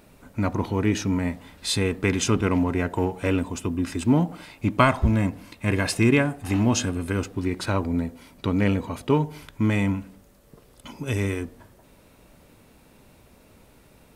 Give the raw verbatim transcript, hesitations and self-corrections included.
να προχωρήσουμε σε περισσότερο μοριακό έλεγχο στον πληθυσμό. Υπάρχουν εργαστήρια, δημόσια βεβαίως, που διεξάγουν τον έλεγχο αυτό, με ε,